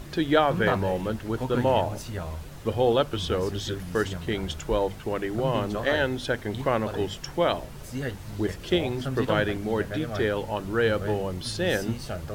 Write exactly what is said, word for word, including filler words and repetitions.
to Yahweh moment with them all. The whole episode is in First Kings twelve twenty-one and Second Chronicles twelve, with Kings providing more detail on Rehoboam's sin